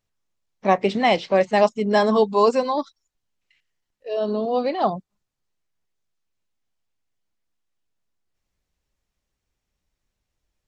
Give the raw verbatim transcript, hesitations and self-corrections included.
Prática genética. Agora, esse negócio de nanorobôs eu não, eu não ouvi, não.